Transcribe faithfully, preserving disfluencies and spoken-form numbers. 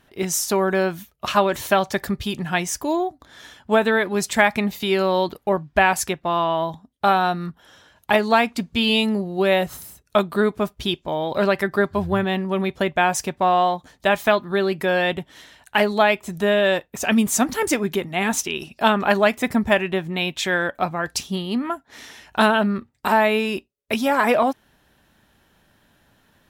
is sort of how it felt to compete in high school, whether it was track and field or basketball. Um, I liked being with a group of people, or like a group of women when we played basketball. That felt really good. I liked the, I mean, sometimes it would get nasty. Um, I liked the competitive nature of our team. Um, I, yeah, I also,